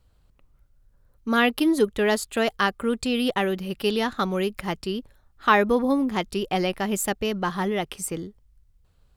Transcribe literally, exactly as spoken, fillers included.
মাৰ্কিন যুক্তৰাষ্ট্ৰই আক্ৰোতিৰি আৰু ধেকেলীয়া সামৰিক ঘাটি সাৰ্বভৌম ঘাটি এলেকা হিচাপে বাহাল ৰাখিছিল।